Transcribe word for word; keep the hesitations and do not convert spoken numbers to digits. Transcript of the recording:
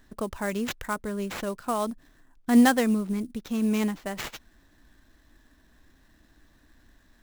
political parties, properly so called, another movement became manifest.